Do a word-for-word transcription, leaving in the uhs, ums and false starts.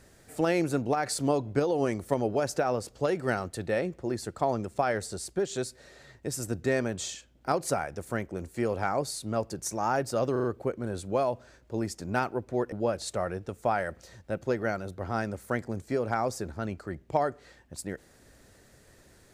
Flames and black smoke billowing from a West Allis playground today. Police are calling the fire suspicious. This is the damage outside the Franklin Fieldhouse, melted slides, other equipment as well. Police did not report what started the fire. That playground is behind the Franklin Fieldhouse in Honey Creek Park. It's near